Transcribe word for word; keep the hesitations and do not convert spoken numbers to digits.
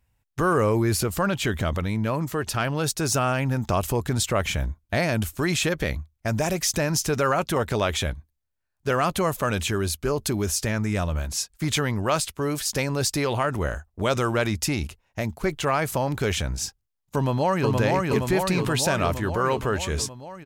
Burrow is a furniture company known for timeless design and thoughtful construction, and free shipping, and that extends to their outdoor collection. Their outdoor furniture is built to withstand the elements, featuring rust-proof stainless steel hardware, weather-ready teak, and quick-dry foam cushions. For Memorial, For Memorial Day, get fifteen percent Memorial, off your Burrow purchase